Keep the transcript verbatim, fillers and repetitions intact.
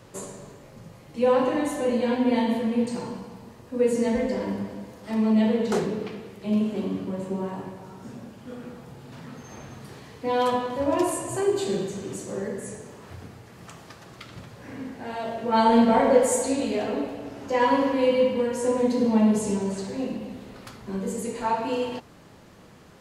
The author is but a young man from Utah who has never done and will never do anything worthwhile. Now, there was some truth to these words. Uh, while in Bartlett's studio, Dowling created work similar to the one you see on the screen. Now, this is a copy